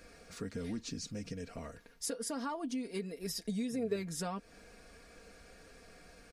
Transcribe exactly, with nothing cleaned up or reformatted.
Africa, which is making it hard. So, so how would you, in is using the example